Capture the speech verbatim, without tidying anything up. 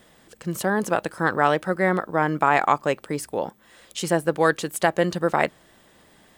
concerns about the current rally program run by Auk Lake Preschool. She says the board should step in to provide